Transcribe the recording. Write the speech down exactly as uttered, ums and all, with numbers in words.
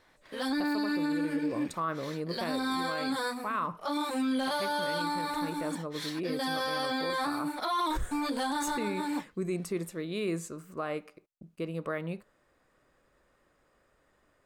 That felt like a really, really long time. But when you look at it, you're like, wow, I paid for only twenty thousand dollars a year to not be on a car. To within two to three years of like getting a brand new.